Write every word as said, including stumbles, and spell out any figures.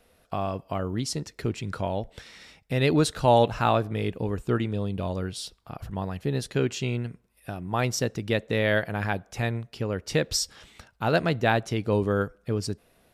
of our recent coaching call, and it was called How I've Made Over thirty million dollars uh, from Online Fitness Coaching, uh, mindset to get there, and I had ten killer tips. I let my dad take over. It was a